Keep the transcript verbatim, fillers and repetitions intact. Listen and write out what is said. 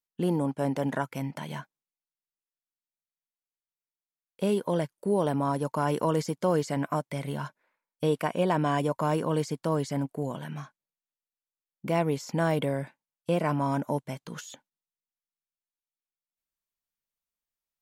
linnunpöntön rakentaja. Ei ole kuolemaa, joka ei olisi toisen ateria, eikä elämää, joka ei olisi toisen kuolema. Gary Snyder, Erämaan opetus.